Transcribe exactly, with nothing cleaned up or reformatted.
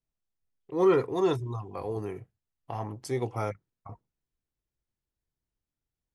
오늘, 오늘 생각한 거야, 오늘. 아, 한번 찍어봐야겠다.